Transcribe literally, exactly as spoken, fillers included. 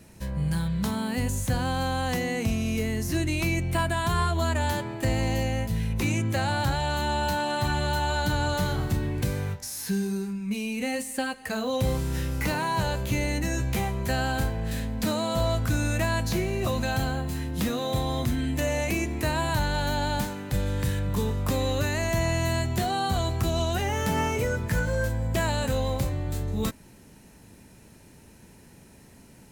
名前さえ言えずにただ笑っていた。すみれ坂を駆け抜けたトークラジオが呼んでいた。ここへどこへ行くんだろう。